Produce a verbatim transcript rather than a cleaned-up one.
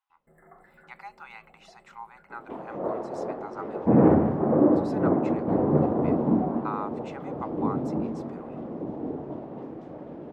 Jaké to je, když se člověk na druhém konci světa zamiluje? Co se naučili o modlitbě a v čem je Papuánci inspirují?